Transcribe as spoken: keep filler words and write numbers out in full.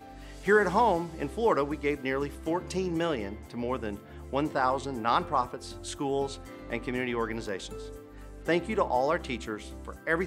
Here at home in Florida, we gave nearly fourteen million dollars to more than one thousand nonprofits, schools, and community organizations. Thank you to all our teachers for everything